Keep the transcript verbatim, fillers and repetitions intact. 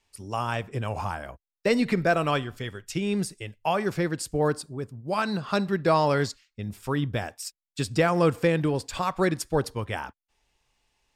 live in Ohio. Then you can bet on all your favorite teams in all your favorite sports with one hundred dollars in free bets. Just download FanDuel's top-rated sportsbook app.